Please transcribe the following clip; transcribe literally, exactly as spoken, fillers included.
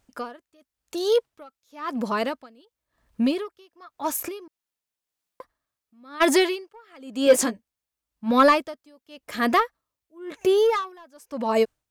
घर त्यति प्रख्यात भएर पनि मेरो केकमा असली मार्जरिन पो हालिदिएछन्। मलाई त त्यो केक खाँदा उल्टी आउला जस्तो भयो।